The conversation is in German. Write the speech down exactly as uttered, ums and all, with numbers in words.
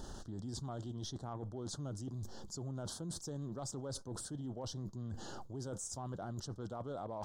Spiel. Dieses Mal gegen die Chicago Bulls hundertsieben zu hundertfünfzehn. Russell Westbrook für die Washington Wizards zwar mit einem Triple-Double, aber auch